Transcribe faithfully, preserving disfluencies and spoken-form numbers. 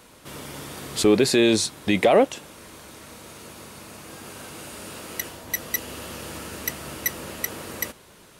So this is the Garrett.